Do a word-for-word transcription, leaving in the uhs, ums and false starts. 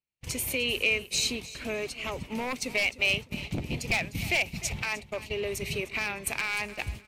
to see if she could help motivate me into getting fit and hopefully lose a few pounds. And